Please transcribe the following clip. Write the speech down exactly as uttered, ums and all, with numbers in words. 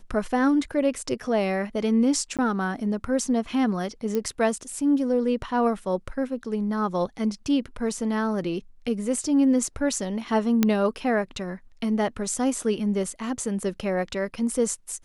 Profound critics declare that in this drama, in the person of Hamlet is expressed singularly powerful, perfectly novel, and deep personality, existing in this person having no character, and that precisely in this absence of character consists